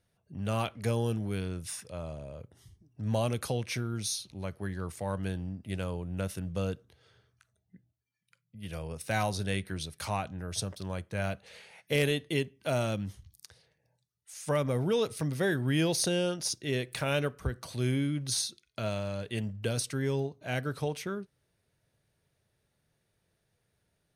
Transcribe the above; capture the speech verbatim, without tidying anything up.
not going with uh, monocultures, like where you're farming, you know, nothing but, you know, a thousand acres of cotton or something like that. And it, it, um, from a real, from a very real sense, it kind of precludes, uh, industrial agriculture.